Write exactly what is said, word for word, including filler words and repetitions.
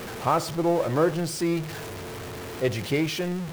hospital, emergency, education,